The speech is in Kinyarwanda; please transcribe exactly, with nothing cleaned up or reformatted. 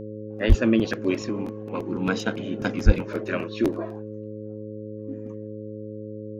yahise amenyesha polisi mu maguru mashya ihita iza imufatira mu cyuho.